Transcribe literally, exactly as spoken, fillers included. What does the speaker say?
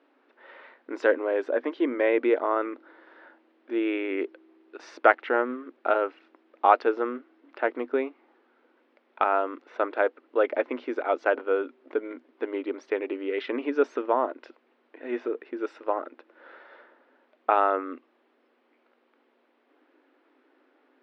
in certain ways. I think he may be on the spectrum of autism, technically. Um, some type, like, I think he's outside of the, the, the medium standard deviation. He's a savant. He's a, he's a savant. Um...